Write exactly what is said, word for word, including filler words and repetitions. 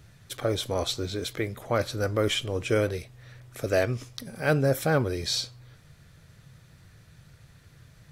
postmasters. It's been quite an emotional journey for them and their families.